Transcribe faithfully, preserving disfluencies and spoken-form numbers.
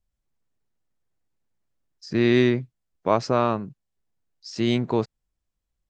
Sí, pasan cinco